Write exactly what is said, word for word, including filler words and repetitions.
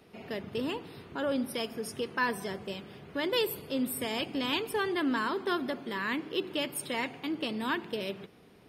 करते हैं और वो इंसेक्ट्स उसके पास जाते हैं. When the insect lands on the mouth of the plant, it gets trapped and cannot get